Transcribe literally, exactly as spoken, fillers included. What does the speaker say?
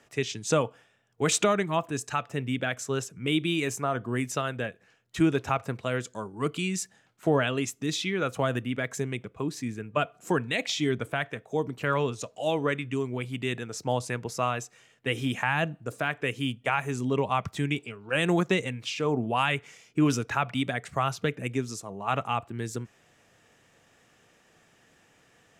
competition. So we're starting off this top ten D-backs list. Maybe it's not a great sign that two of the top ten players are rookies for at least this year. That's why the D-backs didn't make the postseason. But for next year, the fact that Corbin Carroll is already doing what he did in the small sample size that he had, the fact that he got his little opportunity and ran with it and showed why he was a top D-backs prospect, that gives us a lot of optimism.